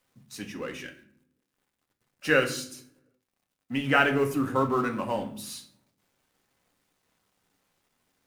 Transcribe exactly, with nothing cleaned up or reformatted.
situation. Just, I mean, you got to go through Herbert and Mahomes.